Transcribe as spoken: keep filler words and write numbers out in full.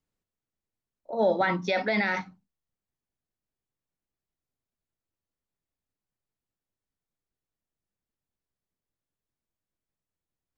โอ้โหหวานเจี๊ยบเลยนะ